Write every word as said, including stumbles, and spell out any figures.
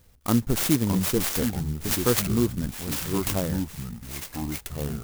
Unperceiving in filter, his first movement was to retire.